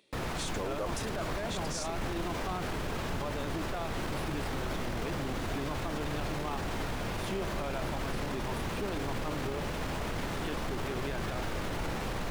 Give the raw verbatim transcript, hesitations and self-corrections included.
Strolled up to the bridge to see. Les empreintes, on voit des résultats issus des simulations numériques, donc les empreintes de l'énergie noire sur euh, la formation des grandes structures et les empreintes de quelques théories alternatives.